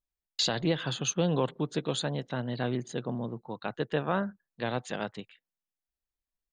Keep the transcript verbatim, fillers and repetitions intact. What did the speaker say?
Saria jaso zuen gorputzeko zainetan erabiltzeko moduko kateterra garatzeagatik.